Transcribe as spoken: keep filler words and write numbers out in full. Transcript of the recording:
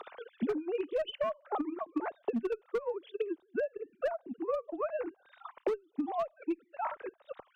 The major shortcoming of my approach is that it doesn't work well with modern targets.